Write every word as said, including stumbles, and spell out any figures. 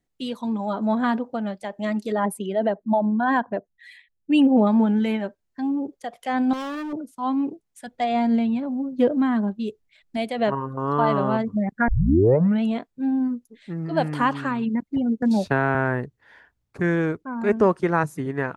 ปีของหนูอะมห้าทุกคนแบบจัดงานกีฬาสีแล้วแบบมอมมากแบบวิ่งหัวหมุนเลยแบบทั้งจัดการน้องซ้อมสแตนอะไรเงี้ยโอ้โหเยอะมากอะพี่ไหนจะแบอ๋บคอยแบบอว่าเหนือค่าผมอะไรเงี้ยอืมอืก็แบบท้าทายมนะพี่มันสนุกใช่คือไอตัวค่ะกีฬาสีเนี่ย